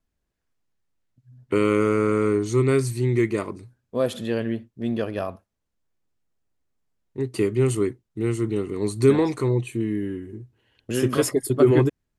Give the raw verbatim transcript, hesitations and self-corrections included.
Euh, Jonas Vingegaard. Ouais, je te dirais lui, Vingegaard. Ok, bien joué. Bien joué, bien joué. On se Merci. demande comment tu... Je- C'est Parce presque que, à se parce que, demander.